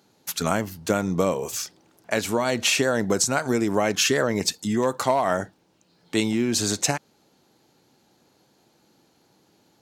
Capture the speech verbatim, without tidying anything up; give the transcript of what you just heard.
And I've done both as ride sharing, but it's not really ride sharing. It's your car being used as a taxi.